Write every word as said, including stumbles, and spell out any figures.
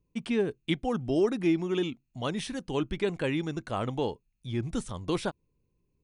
എനിക്ക് ഇപ്പോൾ ബോഡ് ഗെയിമുകളിൽ മനുഷ്യരെ തോൽപ്പിക്കാൻ കഴിയുമെന്ന് കാണുമ്പോ എന്ത് സന്തോഷാ.